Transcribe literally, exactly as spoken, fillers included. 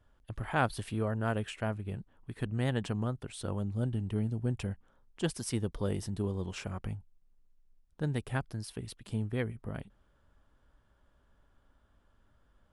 And perhaps if you are not extravagant, we could manage a month or so in London during the winter, just to see the plays and do a little shopping." Then the captain's face became very bright.